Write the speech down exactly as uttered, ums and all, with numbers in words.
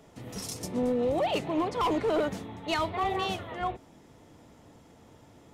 โอ้ยคุณผู้ชมคือเกี๊ยวกุ้งนี่ลูก